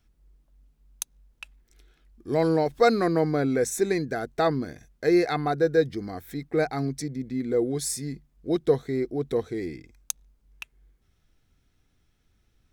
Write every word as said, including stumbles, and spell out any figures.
Lɔlɔ̃ ƒe nɔnɔme le cylinder tame eye amadede dzomafi kple aŋutiɖiɖi le wo si wotɔxɛ wotɔxɛe.